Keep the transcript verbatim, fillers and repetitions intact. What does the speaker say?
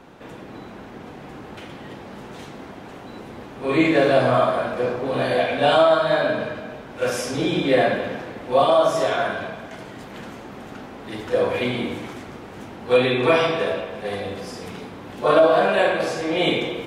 أريد لها أن تكون إعلانا رسميا واسعا للتوحيد وللوحدة بين المسلمين. ولو أن المسلمين